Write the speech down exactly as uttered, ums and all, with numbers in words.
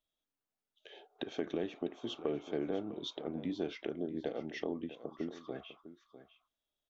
Der Vergleich mit Fußballfeldern ist an dieser Stelle weder anschaulich noch hilfreich.